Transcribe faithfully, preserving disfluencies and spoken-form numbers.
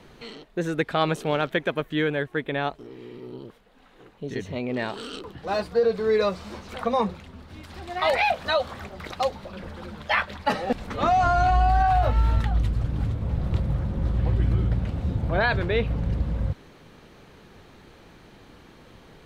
This is the calmest one. I picked up a few and they're freaking out. He's Dude. just hanging out. Last bit of Doritos. Come on. Oh, no. Oh. Oh! What happened, B?